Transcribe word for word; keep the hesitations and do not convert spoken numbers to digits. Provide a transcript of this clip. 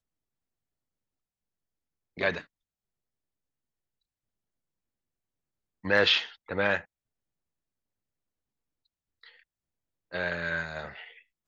جدع. ماشي تمام. آه